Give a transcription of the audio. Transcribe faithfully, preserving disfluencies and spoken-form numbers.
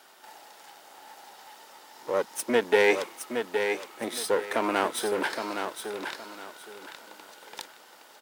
But it's midday. But it's midday. Things start coming out soon. Coming out soon. Coming out soon.